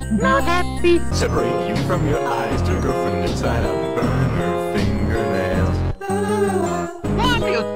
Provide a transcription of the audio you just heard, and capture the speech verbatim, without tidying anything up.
Not happy. Separate you from your eyes, turn girlfriend inside out, burn her fingernails.